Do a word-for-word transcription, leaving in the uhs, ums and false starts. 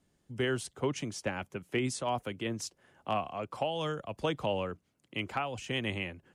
Bears coaching staff to face off against uh, a caller, a play caller in Kyle Shanahan,